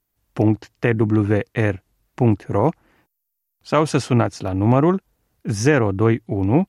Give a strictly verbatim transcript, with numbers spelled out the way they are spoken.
punct t w r punct r o sau să sunați la numărul zero doi unu